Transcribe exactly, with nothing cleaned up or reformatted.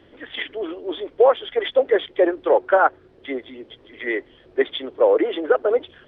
Esses, os, os impostos que eles estão querendo trocar de, de, de, de destino para a origem, exatamente